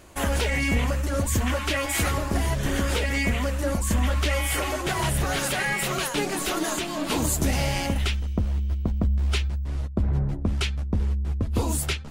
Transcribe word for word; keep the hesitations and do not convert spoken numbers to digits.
Who's bad?